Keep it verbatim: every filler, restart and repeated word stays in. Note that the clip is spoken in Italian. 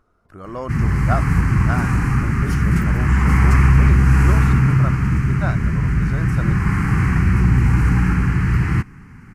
Proprio alloggio, gatto, cane, pesce rosso, non si potrà più vietare la loro presenza nel